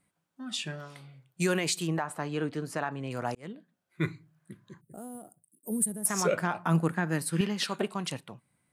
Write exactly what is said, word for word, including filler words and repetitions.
Așa. Eu neștiind asta, el uitându-se la mine, eu la el, uh, omul și-a dat seama că a încurcat versurile și a oprit concertul.